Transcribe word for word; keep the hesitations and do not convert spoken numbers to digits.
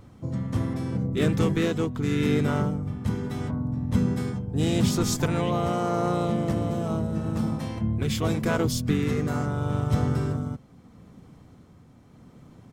jen tobě do klína, níž se strnulá myšlenka rozpíná.